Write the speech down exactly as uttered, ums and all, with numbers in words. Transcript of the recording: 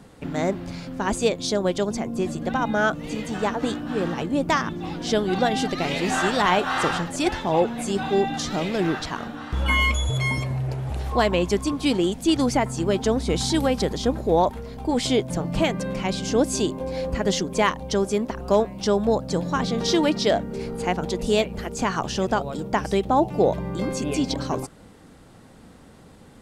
们发现，身为中产阶级的爸妈，经济压力越来越大，生育乱世的感觉袭来，走上街头几乎成了日常。外媒就近距离记录下几位中学示威者的生活。故事从 Kent 开始说起，他的暑假周间打工，周末就化身示威者。采访这天，他恰好收到一大堆包裹，引起记者好奇。